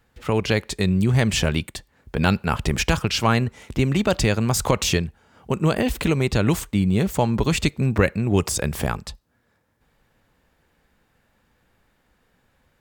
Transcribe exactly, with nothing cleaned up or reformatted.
Project in New Hampshire liegt, benannt nach dem Stachelschwein, dem libertären Maskottchen, und nur elf Kilometer Luftlinie vom berüchtigten Bretton Woods entfernt.